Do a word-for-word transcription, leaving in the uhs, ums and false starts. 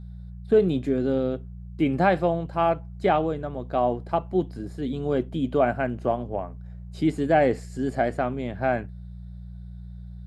所以你觉得鼎泰丰它价位那么高，它不只是因为地段和装潢，其实在食材上面和